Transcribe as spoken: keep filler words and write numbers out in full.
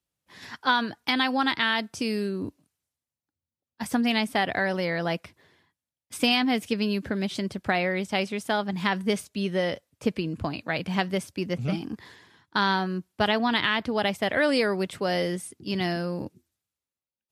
Um, and I want to add to something I said earlier, like Sam has given you permission to prioritize yourself and have this be the tipping point, right? To have this be the mm-hmm. thing. Um, but I want to add to what I said earlier, which was, you know,